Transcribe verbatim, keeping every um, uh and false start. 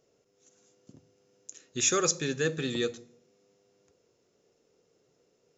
еще раз передай привет